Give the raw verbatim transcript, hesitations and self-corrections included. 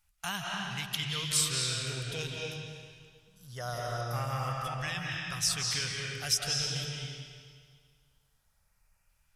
Ah, l'équinoxe d'automne. Il y a un problème parce que astronomie